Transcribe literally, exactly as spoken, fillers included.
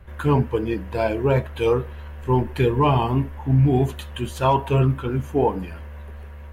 company director from Tehran who moved to Southern California.